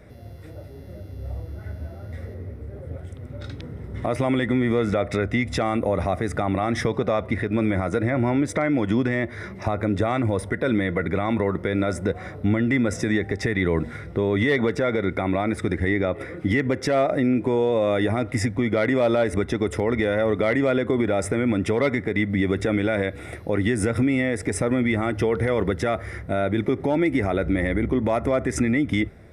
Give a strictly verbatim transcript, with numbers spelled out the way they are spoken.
अस्सलाम वालेकुम viewers, doctor Atiq चांद और हाफिज़ कामरान शौकत आपकी खिदमत में हाज़िर हैं। हम हम इस टाइम मौजूद हैं हाकम जान हॉस्पिटल में, बडग्राम रोड पे नज़द मंडी मस्जिद या कचहरी रोड। तो ये एक बच्चा, अगर कामरान इसको दिखाइएगा आप, ये बच्चा इनको यहाँ किसी कोई गाड़ी वाला इस बच्चे को छोड़ गया है और गाड़ी वाले को भी रास्ते में मंचौरा के करीब ये बच्चा मिला है और ये ज़ख्मी है, इसके सर में भी यहाँ चोट है और बच्चा बिल्कुल कोमे की हालत में है। बिल्कुल बात बात इसने नहीं की।